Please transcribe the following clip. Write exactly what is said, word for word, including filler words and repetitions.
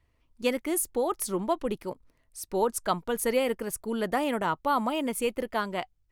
எனக்கு ஸ்போர்ட்ஸ் ரொம்ப பிடிக்கும். ஸ்போர்ட்ஸ் கம்பல்சரியா இருக்கிற ஸ்கூல்ல தான் என்னோட அப்பா அம்மா என்ன சேர்த்திருக்காங்க.